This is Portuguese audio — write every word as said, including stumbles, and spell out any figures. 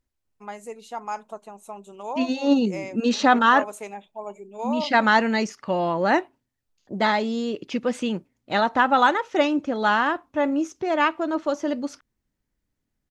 Mas eles chamaram tua atenção de novo? Sim, É, me foi pra chamaram, você ir na escola de me novo? chamaram na escola. Daí, tipo assim, ela tava lá na frente, lá pra me esperar quando eu fosse ali buscar.